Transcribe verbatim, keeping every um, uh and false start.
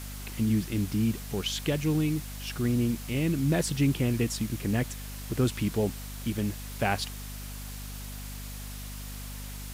and use Indeed for scheduling, screening, and messaging candidates so you can connect with those people even faster.